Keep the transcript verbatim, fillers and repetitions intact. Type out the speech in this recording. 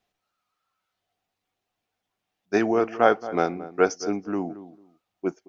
They were tribesmen dressed in blue, with